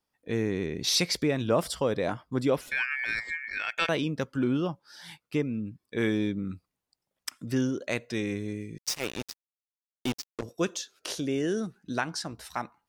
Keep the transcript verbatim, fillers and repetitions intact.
øh, Shakespeare in Love, tror jeg det er, hvor de opfører, der er en, der bløder gennem øh, ved at øh, tage et, et rødt klæde langsomt frem,